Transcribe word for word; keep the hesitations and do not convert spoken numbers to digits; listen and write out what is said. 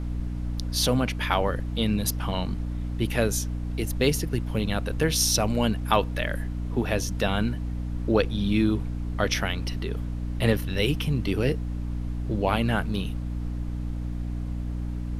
so much power in this poem because it's basically pointing out that there's someone out there who has done what you are trying to do. And if they can do it, why not me?